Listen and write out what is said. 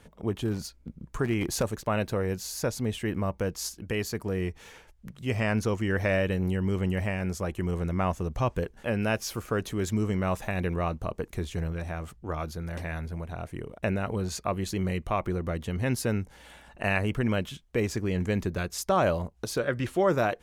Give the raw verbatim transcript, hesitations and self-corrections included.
which is pretty self-explanatory. It's Sesame Street Muppets, basically your hands over your head and you're moving your hands like you're moving the mouth of the puppet. And that's referred to as moving mouth, hand, and rod puppet because, you know, they have rods in their hands and what have you. And that was obviously made popular by Jim Henson. And he pretty much basically invented that style. So before that,